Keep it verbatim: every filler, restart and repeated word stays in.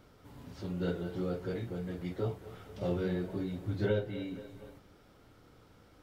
સુંદર રજૂઆત કરી બંને ગીતો. હવે કોઈ ગુજરાતી